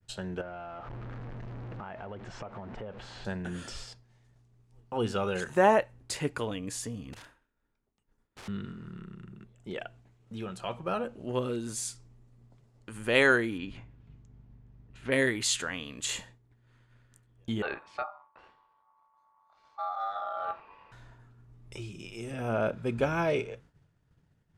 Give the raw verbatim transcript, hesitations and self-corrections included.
and uh, I, I like to suck on tips and all these other that tickling scene. Mm, yeah, you want to talk about it? Was very, very strange. Yeah. Yeah, the guy.